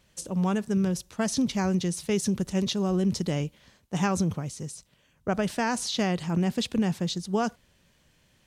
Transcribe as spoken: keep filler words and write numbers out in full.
on one of the most pressing challenges facing potential olim today, the housing crisis. Rabbi Fass shared how Nefesh B'Nefesh is working